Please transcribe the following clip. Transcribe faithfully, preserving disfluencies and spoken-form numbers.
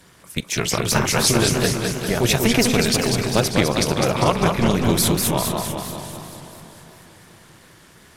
features I was interested in, yeah. Which I think is what it's called. Let's be honest about it. Hardware can only go so far.